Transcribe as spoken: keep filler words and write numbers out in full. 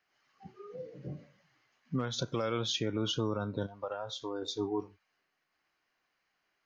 No está claro si el uso durante el embarazo es seguro.